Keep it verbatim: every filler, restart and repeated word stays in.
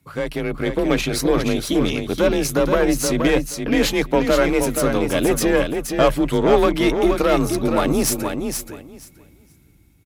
Хакеры при помощи сложной химии пытались добавить себе лишних полтора месяца долголетия, а футурологи и трансгуманисты